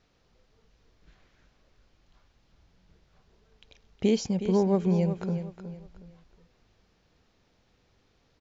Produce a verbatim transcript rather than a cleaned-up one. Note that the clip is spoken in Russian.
песня про вовненко